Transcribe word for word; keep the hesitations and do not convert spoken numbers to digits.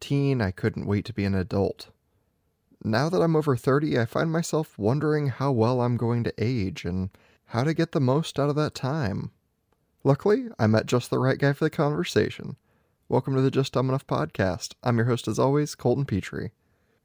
teen, I couldn't wait to be an adult. Now that I'm over thirty, I find myself wondering how well I'm going to age and how to get the most out of that time. Luckily, I met just the right guy for the conversation. Welcome to the Just Dumb Enough podcast. I'm your host as always, Colton Petrie.